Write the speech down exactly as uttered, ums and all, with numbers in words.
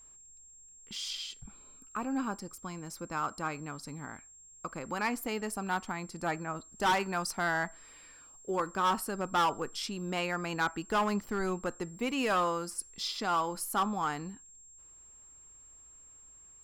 sh- I don't know how to explain this without diagnosing her. Okay, when I say this, I'm not trying to diagnose diagnose her or gossip about what she may or may not be going through, but the videos show someone